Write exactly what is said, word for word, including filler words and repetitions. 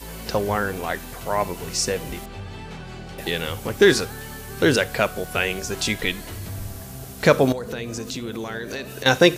to learn like probably seventy. You know, like there's a there's a couple things that you could, couple more things that you would learn. I think